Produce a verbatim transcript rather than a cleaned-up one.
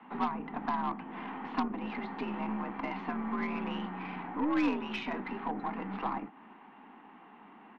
write about somebody who's dealing with this and really, really show people what it's like.